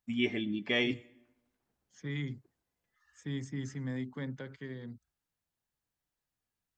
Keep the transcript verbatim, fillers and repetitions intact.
diez el Nikkei. Sí, sí, sí, sí, me di cuenta que,